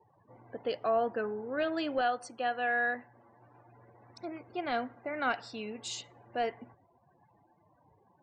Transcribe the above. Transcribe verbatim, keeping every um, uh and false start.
but they all go really well together. And, you know, they're not huge, but